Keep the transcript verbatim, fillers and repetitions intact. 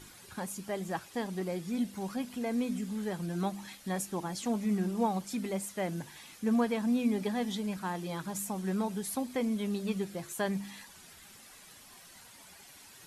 principales artères de la ville pour réclamer du gouvernement l'instauration d'une loi anti-blasphème. Le mois dernier, une grève générale et un rassemblement de centaines de milliers de personnes